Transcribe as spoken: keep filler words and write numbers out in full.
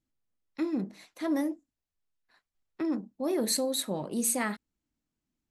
嗯，他们嗯，我有搜索一下。